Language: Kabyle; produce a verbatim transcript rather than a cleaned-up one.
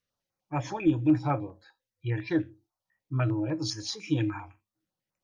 Ɣef win yewwin taḍuṭ, yerkeb, ma d wayeḍ sdat-s i t-yenɣa.